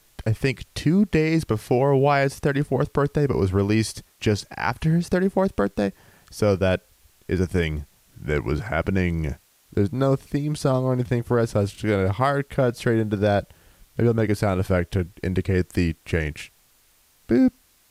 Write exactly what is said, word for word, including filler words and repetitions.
I think, two days before Wyatt's thirty-fourth birthday, but was released just after his thirty-fourth birthday. So that is a thing that was happening. There's no theme song or anything for it, so I was just going to hard cut straight into that. Maybe I'll make a sound effect to indicate the change. Boop.